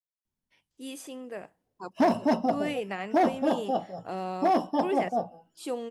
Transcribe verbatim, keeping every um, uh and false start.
一星的好朋友，对，男闺蜜，呃，不是讲兄